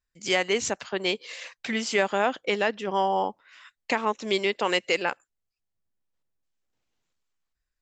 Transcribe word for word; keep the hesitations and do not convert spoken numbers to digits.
d'y aller, ça prenait plusieurs heures. Et là, durant quarante minutes, on était là.